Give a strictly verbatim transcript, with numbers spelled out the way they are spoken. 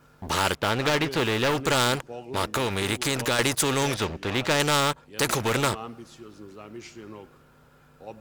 भारतांत गाडी चलयल्या उपरांत म्हाका अमेरिकेंत गाडी चलोवंक जमतली काय ना तें खबर ना.